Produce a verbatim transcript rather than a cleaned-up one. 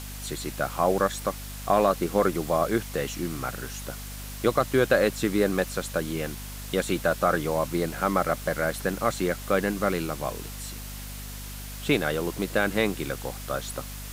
etsi sitä haurasta, alati horjuvaa yhteisymmärrystä, joka työtä etsivien metsästäjien ja sitä tarjoavien hämäräperäisten asiakkaiden välillä vallitsi. Siinä ei ollut mitään henkilökohtaista,